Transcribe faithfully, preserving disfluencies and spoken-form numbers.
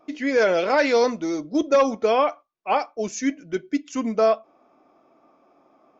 Situé dans le raïon de Gudauta, à au sud de Pitsunda.